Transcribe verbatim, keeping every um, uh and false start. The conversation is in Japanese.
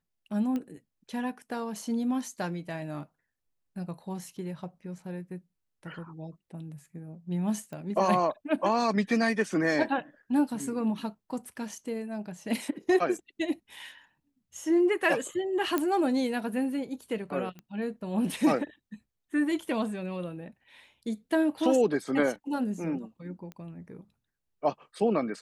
あのキャラクターは死にましたみたいな、なんか公式で発表されてたことがあったんですけど、見ました見てない？ああ、ああ、見てないですね。なんか、なんかすごいもう白骨化して、なんかしはい。死んでた、あ、死んだはずなのに、なんか全然生きてるから、はい。あれと思って、はい。全然生きてますよね、まだね。一旦公式そうですで死ね。んだんですよ。なんうん。かよくわかんないけど。あ、そうなんです